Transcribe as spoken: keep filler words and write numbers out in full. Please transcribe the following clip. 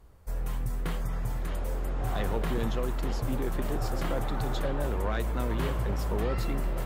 I hope you enjoyed this video. If you did, subscribe to the channel right now here. Thanks for watching.